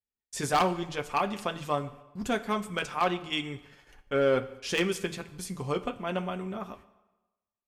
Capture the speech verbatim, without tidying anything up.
Cesaro gegen Jeff Hardy fand ich war ein guter Kampf. Matt Hardy gegen äh, Sheamus, finde ich, hat ein bisschen geholpert, meiner Meinung nach.